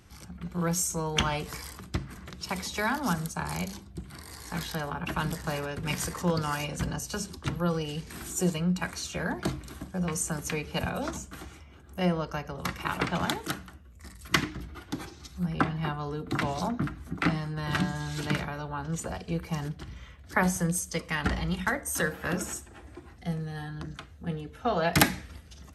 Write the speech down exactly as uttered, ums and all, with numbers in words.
bristle-like texture on one side. It's actually a lot of fun to play with, makes a cool noise, and it's just really soothing texture for those sensory kiddos. They look like a little caterpillar. And they even have a loophole. And then they are the ones that you can press and stick onto any hard surface. And then when you pull it,